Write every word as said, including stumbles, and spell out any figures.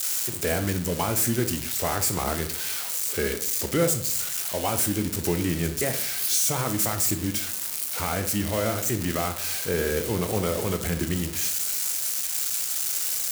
Det er mellem, hvor meget fylder de på aktiemarkedet øh, på børsen, og hvor meget fylder de på bundlinjen. Ja. Så har vi faktisk et nyt high. Vi er højere, end vi var øh, under, under, under pandemien.